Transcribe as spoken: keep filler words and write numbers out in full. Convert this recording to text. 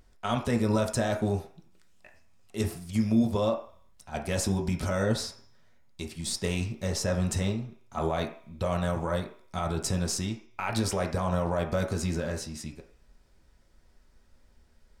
I'm thinking left tackle. If you move up, I guess it would be Paris. If you stay at seventeen, I like Darnell Wright out of Tennessee. I just like Darnell Wright better because he's an S E C guy.